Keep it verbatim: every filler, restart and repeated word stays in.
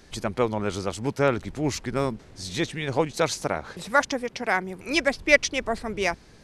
Gdzie tam pełno leży zawsze butelki, puszki, no z dziećmi chodzić aż strach. Zwłaszcza wieczorami. Niebezpiecznie, bo są bijaty.